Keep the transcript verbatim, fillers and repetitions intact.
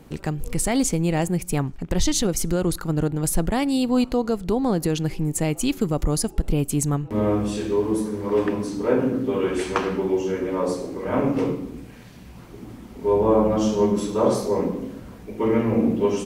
Касались они разных тем. От прошедшего Всебелорусского народного собрания и его итогов до молодежных инициатив и вопросов патриотизма. На Всебелорусском народном собрании, которое сегодня было уже не раз упомянуто, глава нашего государства упомянул то, что